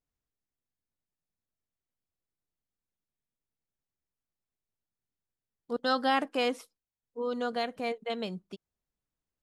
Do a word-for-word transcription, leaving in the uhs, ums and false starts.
Un hogar que es, un hogar que es de mentira.